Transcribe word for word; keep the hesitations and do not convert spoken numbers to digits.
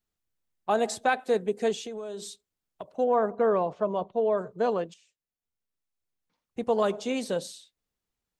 unexpected because she was a poor girl from a poor village. People like Jesus